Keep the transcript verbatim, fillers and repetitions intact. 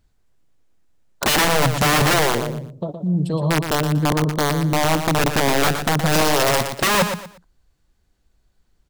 करण जोहर जोहर करण जोहर करण बात करके लगता है आपको